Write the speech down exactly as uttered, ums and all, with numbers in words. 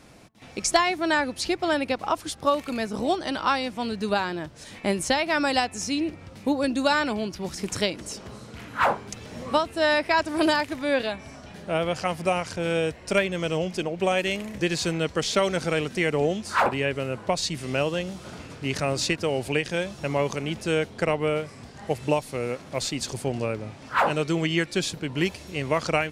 Ik sta hier vandaag op Schiphol en ik heb afgesproken met Ron en Arjen van de douane. En zij gaan mij laten zien hoe een douanehond wordt getraind. Wat uh, gaat er vandaag gebeuren? Uh, we gaan vandaag uh, trainen met een hond in opleiding. Dit is een uh, personengerelateerde hond. Die hebben een passieve melding. Die gaan zitten of liggen en mogen niet uh, krabben of blaffen als ze iets gevonden hebben. En dat doen we hier tussen publiek in wachtruimte.